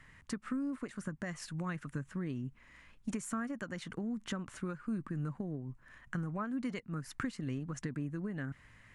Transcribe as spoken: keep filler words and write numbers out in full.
To prove which was the best wife of the three, he decided that they should all jump through a hoop in the hall, and the one who did it most prettily was to be the winner.